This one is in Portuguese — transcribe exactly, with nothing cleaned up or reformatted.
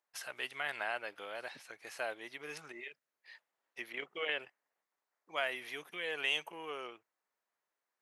Saber de mais nada agora, só quer saber de brasileiro. E viu que o, el... Uai, viu que o elenco